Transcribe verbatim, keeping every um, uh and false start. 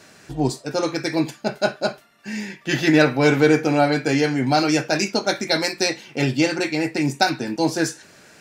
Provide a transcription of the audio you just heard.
Boost. Esto es lo que te contaba. Qué genial poder ver esto nuevamente ahí en mis manos. Ya está listo prácticamente el jailbreak en este instante. Entonces,